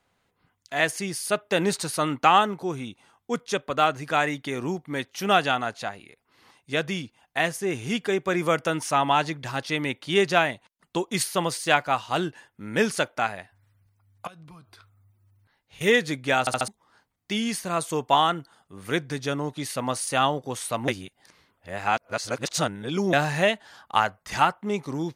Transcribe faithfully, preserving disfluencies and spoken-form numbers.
ऐसी सत्यनिष्ठ संतान को ही उच्च पदाधिकारी के रूप में चुना जाना चाहिए। यदि ऐसे ही कई परिवर्तन सामाजिक ढांचे में किए जाएं, तो इस समस्या का हल मिल सकता है। अद्भुत। हे जिज्ञासु, तीसरा सोपान वृद्ध जनों की समस्याओं को समझिए। यह है आध्यात्मिक रूप